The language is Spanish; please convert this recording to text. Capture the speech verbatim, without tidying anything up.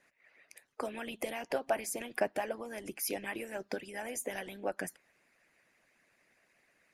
Como literato aparece en el Catálogo del Diccionario de Autoridades de la Lengua Castellana.